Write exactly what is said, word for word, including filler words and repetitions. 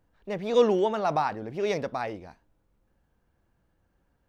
เนี่ยพี่ก็รู้ว่ามันระบาดอยู่เลยพี่ก็ยังจะไปอีกอะ